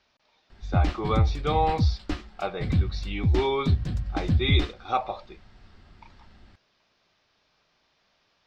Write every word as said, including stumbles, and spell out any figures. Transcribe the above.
Sa coïncidence avec l'oxyrose a été rapportée.